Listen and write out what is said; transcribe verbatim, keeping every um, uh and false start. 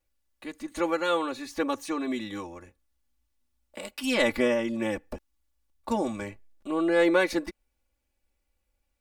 che ti troverà una sistemazione migliore. E chi è che è il N E P? Come? Non ne hai mai sentito?